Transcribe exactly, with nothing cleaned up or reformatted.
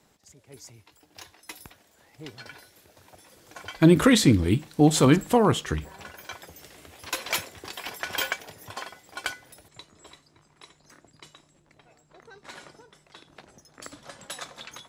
Just in case he... he... And increasingly also in forestry.